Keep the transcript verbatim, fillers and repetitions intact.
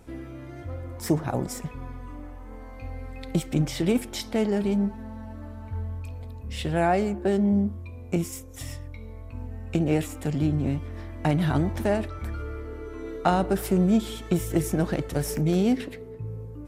zu Hause. Ich bin Schriftstellerin. Schreiben ist in erster Linie ein Handwerk, aber für mich ist es noch etwas mehr.